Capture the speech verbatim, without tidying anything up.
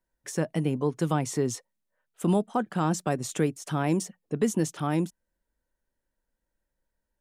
Alexa-enabled devices. For more podcasts by The Straits Times, The Business Times,